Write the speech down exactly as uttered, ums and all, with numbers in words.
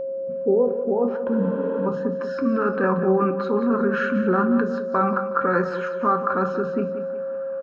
Vor Vorstandsvorsitzender der Hohenzollerischen Landesbank Kreissparkasse Siegen.